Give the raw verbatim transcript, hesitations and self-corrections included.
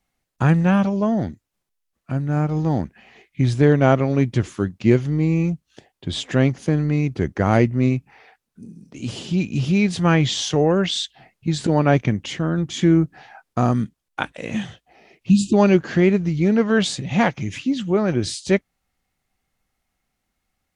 I'm not alone. I'm not alone. He's there not only to forgive me, to strengthen me, to guide me. He he's my source. He's the one I can turn to. Um, I, he's the one who created the universe. Heck, if he's willing to stick